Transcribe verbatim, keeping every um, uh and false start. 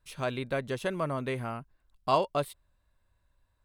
ਖੁਸ਼ਹਾਲੀ ਦਾ ਜਸ਼ਨ ਮਨਾਉਂਦੇ ਹਾਂ, ਆਓ ਅਸ